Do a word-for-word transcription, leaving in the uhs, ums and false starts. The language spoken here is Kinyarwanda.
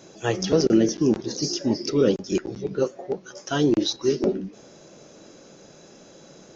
nta kibazo na kimwe dufite cy'umuturage uvuga ko atanyuzwe